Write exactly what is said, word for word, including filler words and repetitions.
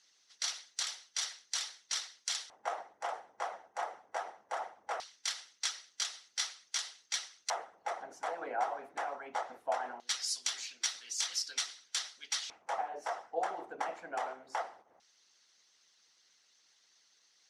And so there we are, we've now reached the final solution for this system, which has all of the metronomes